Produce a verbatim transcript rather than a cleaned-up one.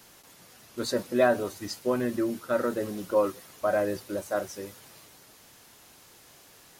Los empleados disponen de un carro de mini golf para desplazarse.